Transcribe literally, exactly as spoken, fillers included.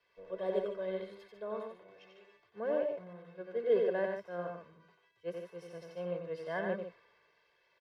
Regardez comment elle se danse. Мы любили играть в детстве со всеми друзьями.